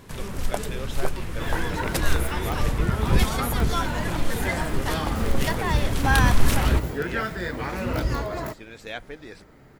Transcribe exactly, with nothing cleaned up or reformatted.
gaseosa de Apple y es